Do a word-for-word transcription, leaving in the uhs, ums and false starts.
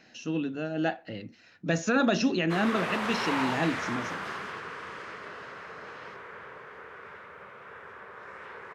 الشغل ده لأ يعني. بس أنا باشو يعني أنا ما باحبش الهلس مثلًا.